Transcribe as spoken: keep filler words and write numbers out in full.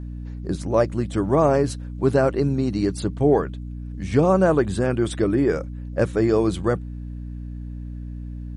is likely to rise without immediate support. Jean-Alexandre Scalia, F A O's rep